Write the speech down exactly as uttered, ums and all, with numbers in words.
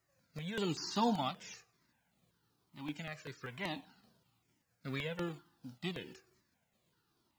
We use them so much that we can actually forget that we ever did it.